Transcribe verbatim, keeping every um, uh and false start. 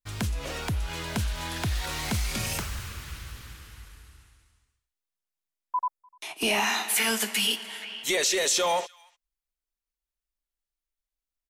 Yeah, feel the beat. Yes, yes, y'all.